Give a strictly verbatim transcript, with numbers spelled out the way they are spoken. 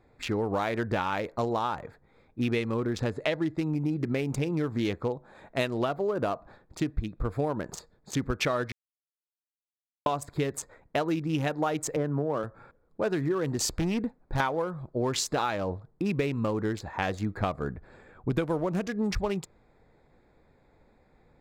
pure ride or die alive. eBay Motors has everything you need to maintain your vehicle and level it up to peak performance. Supercharger, exhaust kits, L E D headlights, and more. Whether you're into speed, power, or style, eBay Motors has you covered. With over one hundred twenty